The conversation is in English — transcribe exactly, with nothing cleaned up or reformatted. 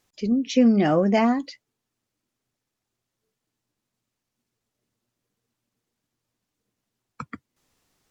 Didn't you know that?